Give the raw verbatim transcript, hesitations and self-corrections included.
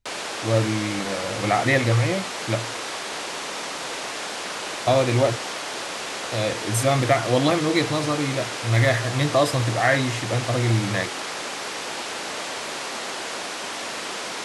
وال... والعقلية الجمعية لا. اه دلوقتي آه الزمن بتاع، والله من وجهة نظري لا، النجاح ان انت اصلا تبقى عايش، يبقى انت راجل ناجح.